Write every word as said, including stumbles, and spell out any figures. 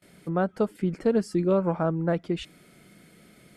من تا فیلتر سیگار رو هم نکشیدم.